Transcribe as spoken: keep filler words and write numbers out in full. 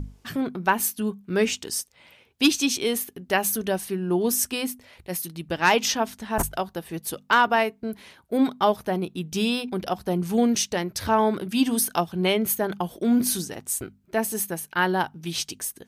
was du möchtest. Wichtig ist, dass du dafür losgehst, dass du die Bereitschaft hast, auch dafür zu arbeiten, um auch deine Idee und auch dein Wunsch, dein Traum, wie du es auch nennst, dann auch umzusetzen. Das ist das Allerwichtigste.